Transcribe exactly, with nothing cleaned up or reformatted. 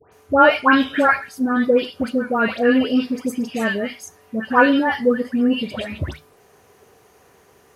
While Amtrak's mandate to provide only intercity service, the Calumet was a commuter train.